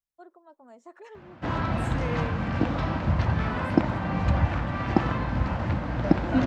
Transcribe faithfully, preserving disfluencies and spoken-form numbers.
cúrcuma con esa cúrcuma. Sí.